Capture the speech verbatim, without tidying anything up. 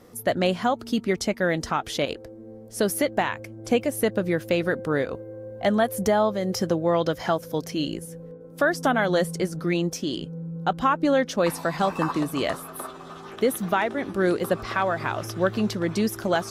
that may help keep your ticker in top shape. So sit back, take a sip of your favorite brew, and let's delve into the world of healthful teas. First on our list is green tea, a popular choice for health enthusiasts. This vibrant brew is a powerhouse, working to reduce cholesterol